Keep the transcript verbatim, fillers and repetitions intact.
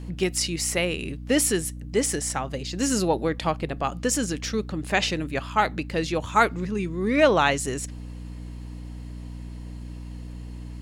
gets you saved. This is this is salvation. This is what we're talking about. This is a true confession of your heart, because your heart really realizes